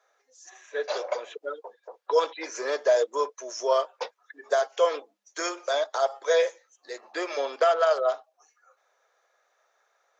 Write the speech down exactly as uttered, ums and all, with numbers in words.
cette conscience quand ils venaient d'arriver au pouvoir, d'attendre deux, hein, après les deux mandats là, là,